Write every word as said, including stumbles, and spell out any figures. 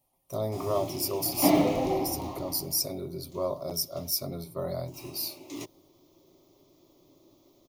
Stalingrad is also seen based on constant standard as well as unstandard varieties.